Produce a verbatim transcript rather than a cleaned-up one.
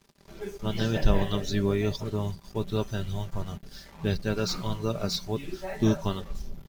من نمی توانم زیبایی خود را پنهان کنم، بهتر است آن را از خود دور کنم.